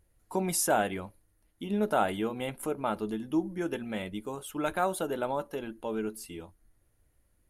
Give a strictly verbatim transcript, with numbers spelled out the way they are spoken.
Commissario, il notaio mi ha informato del dubbio del medico sulla causa della morte del povero zio.